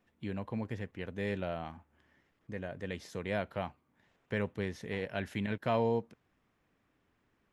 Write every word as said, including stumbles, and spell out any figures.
y uno como que se pierde de la, de la, de la historia de acá. Pero pues eh, al fin y al cabo